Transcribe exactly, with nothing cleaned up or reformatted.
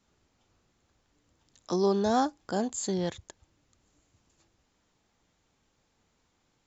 луна концерт